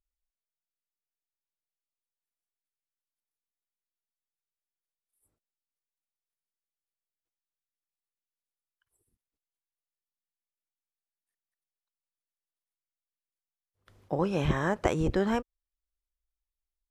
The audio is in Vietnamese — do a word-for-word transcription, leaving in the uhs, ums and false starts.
Ủa vậy hả? Tại vì tôi thấy